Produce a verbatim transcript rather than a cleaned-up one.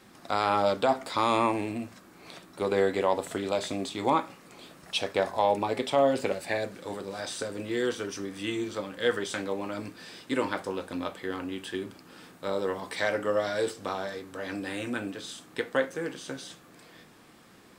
uh, dot com. Go there, get all the free lessons you want. Check out all my guitars that I've had over the last seven years. There's reviews on every single one of them. You don't have to look them up here on YouTube. Uh, they're all categorized by brand name, and just skip right through. It just says